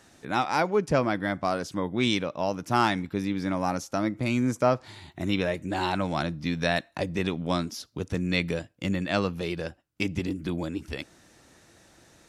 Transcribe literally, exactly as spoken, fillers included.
And I, I would tell my grandpa to smoke weed all the time because he was in a lot of stomach pains and stuff. And he'd be like, nah, I don't want to do that. I did it once with a nigga in an elevator. It didn't do anything.